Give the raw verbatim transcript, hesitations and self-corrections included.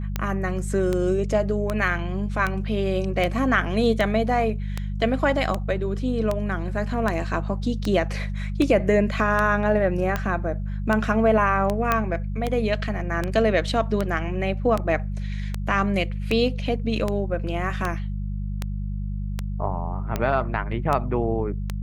อ่านหนังสือ จะดูหนัง ฟังเพลง แต่ถ้าหนังนี่จะไม่ได้ จะไม่ค่อยได้ออกไปดูที่โรงหนังสักเท่าไรอะค่ะ เพราะขี้เกียจ ขี้เกียจเดินทาง อะไรแบบเนี้ยค่ะ แบบบางครั้งเวลาว่างแบบไม่ได้เยอะขนาดนั้น ก็เลยแบบชอบดูหนังในพวกแบบตาม Netflix เอช บี โอ แบบเนี้ยค่ะ อ๋อ ครับ แล้วแบบหนังที่ชอบดู